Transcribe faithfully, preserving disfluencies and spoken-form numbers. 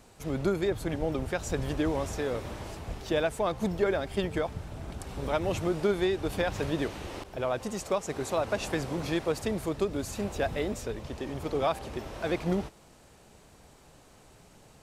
Je me devais absolument de vous faire cette vidéo, hein, c'est, euh, qui est à la fois un coup de gueule et un cri du cœur. Donc vraiment, je me devais de faire cette vidéo. Alors la petite histoire, c'est que sur la page Facebook, j'ai posté une photo de Cynthia Haynes, qui était une photographe qui était avec nous